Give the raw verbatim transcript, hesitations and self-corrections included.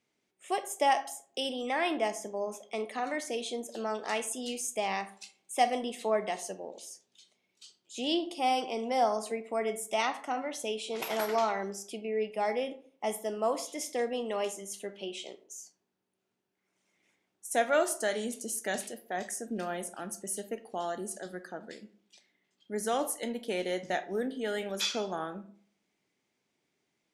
Footsteps, eighty-nine decibels, and conversations among I C U staff, seventy-four decibels. G, Kang, and Mills reported staff conversation and alarms to be regarded as the most disturbing noises for patients. Several studies discussed effects of noise on specific qualities of recovery. Results indicated that wound healing was prolonged,